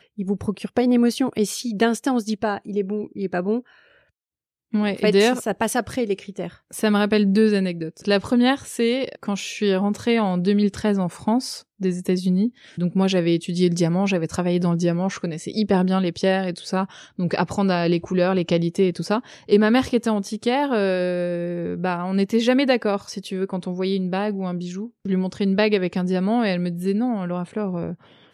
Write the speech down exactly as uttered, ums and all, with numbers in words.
il vous procure pas une émotion, et si d'instinct on se dit pas, il est bon, il est pas bon, ouais, en fait, et d'ailleurs, ça passe après les critères. Ça me rappelle deux anecdotes. La première, c'est quand je suis rentrée en deux mille treize en France, des États-Unis. Donc moi, j'avais étudié le diamant, j'avais travaillé dans le diamant, je connaissais hyper bien les pierres et tout ça. Donc apprendre à les couleurs, les qualités et tout ça. Et ma mère qui était antiquaire, euh, bah on n'était jamais d'accord, si tu veux, quand on voyait une bague ou un bijou. Je lui montrais une bague avec un diamant et elle me disait non, Laura Fleur, euh,